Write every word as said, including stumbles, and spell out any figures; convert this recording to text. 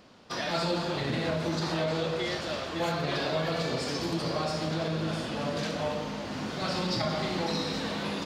他说每天要附近要个万年走到九十度、走八十度这样子，然后那时候墙壁都。